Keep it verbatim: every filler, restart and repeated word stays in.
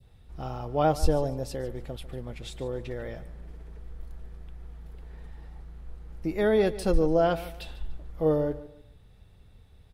Uh, while sailing, this area becomes pretty much a storage area. The area to the left, or